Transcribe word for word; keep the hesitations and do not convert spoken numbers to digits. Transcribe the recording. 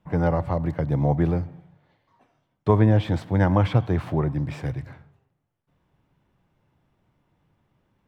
când era fabrica de mobilă, tot venea și îmi spunea, mă, așa tăi fură din biserică.